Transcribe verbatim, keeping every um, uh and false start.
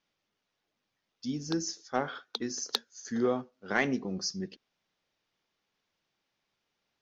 Dieses Fach ist für Reinigungsmittel.